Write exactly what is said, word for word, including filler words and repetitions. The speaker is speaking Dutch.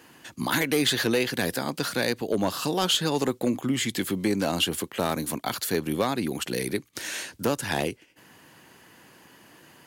maar deze gelegenheid aan te grijpen om een glasheldere conclusie te verbinden aan zijn verklaring van acht februari jongstleden, dat hij